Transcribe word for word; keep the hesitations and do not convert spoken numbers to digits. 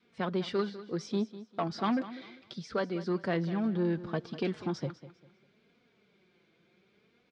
faire des choses aussi ensemble qui soient des occasions de pratiquer le français.